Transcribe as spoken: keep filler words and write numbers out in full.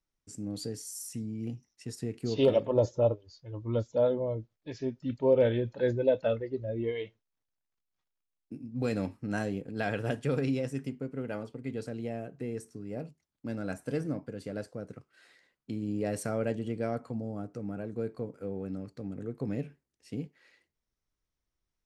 Pues, no sé si, si estoy Sí, era por equivocado. las tardes, era por las tardes, como ese tipo de horario de tres de la tarde que nadie ve. Bueno, nadie. La verdad, yo veía ese tipo de programas porque yo salía de estudiar. Bueno, a las tres no, pero sí a las cuatro. Y a esa hora yo llegaba como a tomar algo de co- o bueno, tomar algo de comer, ¿sí?